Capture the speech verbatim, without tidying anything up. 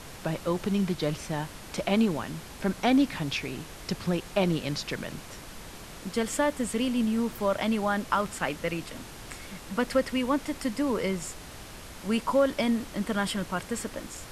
by opening the jalsa to anyone from any country to play any instrument. Jalsat is really new for anyone outside the region. But what we wanted to do is we call in international participants